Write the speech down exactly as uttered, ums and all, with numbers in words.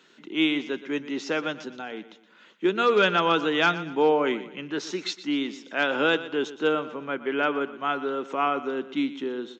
It is the twenty-seventh night. You know, when I was a young boy in the sixties, I heard this term from my beloved mother, father, teachers,